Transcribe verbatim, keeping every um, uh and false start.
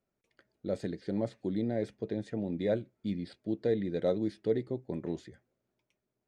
La selección masculina es potencia mundial y disputa el liderazgo histórico con Rusia.